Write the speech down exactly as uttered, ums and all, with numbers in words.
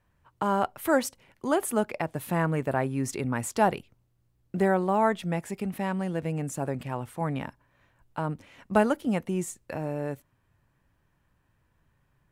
Uh, first, let's look at the family that I used in my study. They're a large Mexican family living in Southern California. Um, by looking at these uh,